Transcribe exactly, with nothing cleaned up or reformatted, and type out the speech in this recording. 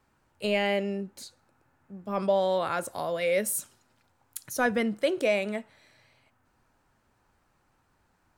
and Bumble as always. So I've been thinking,